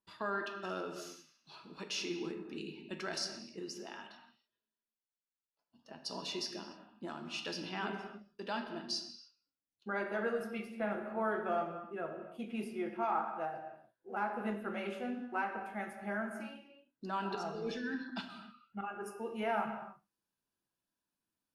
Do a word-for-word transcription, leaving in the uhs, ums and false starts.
part of what she would be addressing is that. That's all she's got. You know, I mean, she doesn't have the documents. Right, that really speaks to kind of the core of, um, you know, key piece of your talk, that lack of information, lack of transparency. Non-disclosure. Um, non-disclosure, yeah.